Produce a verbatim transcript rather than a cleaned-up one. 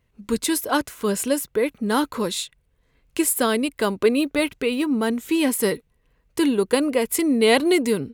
بہٕ چھس اتھ فیصلس پیٹھ ناخوش کہ سانہ کمپنی پیٹھ پیٚیہ منفی اثر تہٕ لوٗکن گژھہ نیرنہٕ دیُن۔